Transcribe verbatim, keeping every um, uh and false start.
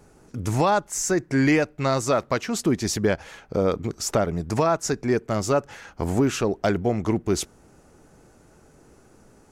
двадцать лет назад, почувствуйте себя э, старыми, двадцать лет назад вышел альбом группы